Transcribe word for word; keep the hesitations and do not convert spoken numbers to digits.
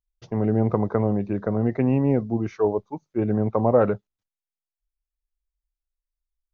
элементом экономики. Экономика не имеет будущего в отсутствии элемента морали.